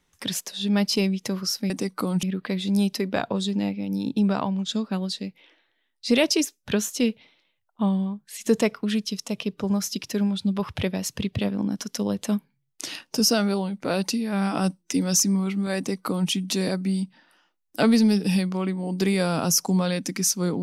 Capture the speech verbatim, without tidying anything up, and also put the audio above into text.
Skrz to, že máte aj vy to vo svojich rukách, že nie je to iba o ženách ani iba o mužoch, ale že, že radšej proste o, si to tak užite v takej plnosti, ktorú možno Boh pre vás pripravil na toto leto. To sa mi veľmi páči a, a tým asi môžeme aj tak končiť, že aby, aby sme hej, boli múdri a, a skúmali aj také svoje